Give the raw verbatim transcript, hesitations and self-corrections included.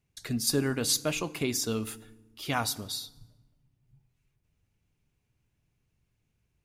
It's considered a special case of chiasmus.